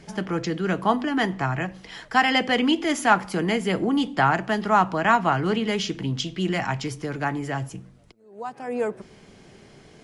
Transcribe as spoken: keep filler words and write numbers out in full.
această procedură complementară care le permite să acționeze unitar pentru a apăra valorile și principiile acestei organizații.